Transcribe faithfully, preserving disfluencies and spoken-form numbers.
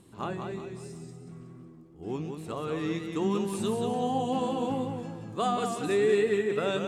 heißt und zeigt uns so, was Leben